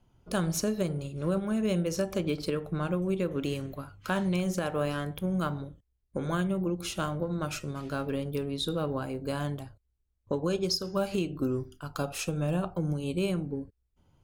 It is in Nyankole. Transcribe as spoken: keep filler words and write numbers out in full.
Yoweri Museveni niwe mwebembezi ategekire kumara obwire buringwa kandi n'enzaarwa yantungamu omwanya ogurikushangwa omu mashoma ga burengero-izooba bwa Uganda. Obwegyese obw'ahaiguru akabushomera omu Irembo